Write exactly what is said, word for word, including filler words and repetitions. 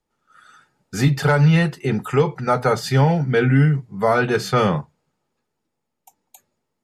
Sie trainiert im Club Natation Melun Val de Seine.